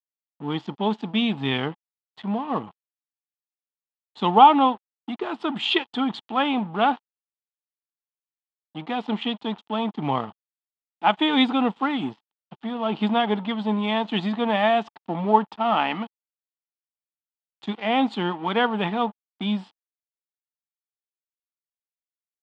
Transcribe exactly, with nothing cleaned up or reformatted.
We're supposed to be there tomorrow. So, Ronald, you got some shit to explain, bruh. You got some shit to explain tomorrow. I feel he's going to freeze. I feel like he's not going to give us any answers. He's going to ask for more time to answer whatever the hell these